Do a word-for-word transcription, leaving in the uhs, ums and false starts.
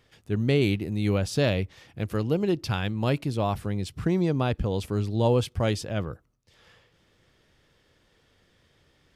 They're made in the U S A, and for a limited time, Mike is offering his premium MyPillows for his lowest price ever.